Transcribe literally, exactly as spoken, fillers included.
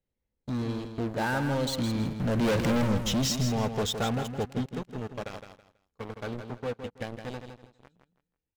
y jugamos y nos divertimos muchísimo, apostamos poquito como para colocarle un poco de picante a la situación.